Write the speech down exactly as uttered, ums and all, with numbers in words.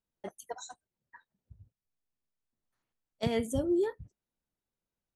انت كده خط- آه، زاوية